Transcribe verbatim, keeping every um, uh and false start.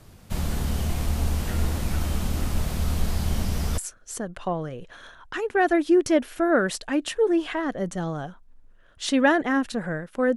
said Polly. "I'd rather you did first. I truly had, Adela." She ran after her, for